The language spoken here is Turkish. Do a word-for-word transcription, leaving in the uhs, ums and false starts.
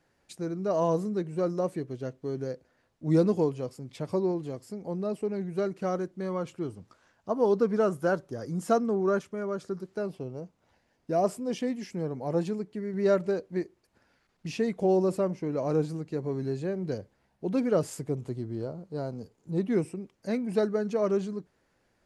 İşlerinde ağzın güzel laf yapacak, böyle uyanık olacaksın, çakal olacaksın. Ondan sonra güzel kâr etmeye başlıyorsun. Ama o da biraz dert ya. İnsanla uğraşmaya başladıktan sonra ya aslında şey düşünüyorum, aracılık gibi bir yerde bir bir şey kovalasam şöyle aracılık yapabileceğim de o da biraz sıkıntı gibi ya. Yani ne diyorsun? En güzel bence aracılık.